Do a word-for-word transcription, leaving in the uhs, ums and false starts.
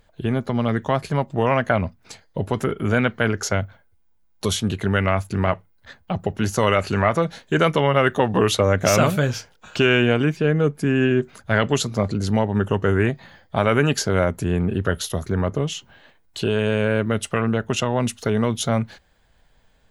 Είναι το μοναδικό άθλημα που μπορώ να κάνω. Οπότε δεν επέλεξα το συγκεκριμένο άθλημα από πληθώρα αθλημάτων. Ήταν το μοναδικό που μπορούσα να κάνω. Σαφές. Και η αλήθεια είναι ότι αγαπούσα τον αθλητισμό από μικρό παιδί, αλλά δεν ήξερα την ύπαρξη του αθλήματος. Και με τους παραλυμπιακούς αγώνες που θα γινόντουσαν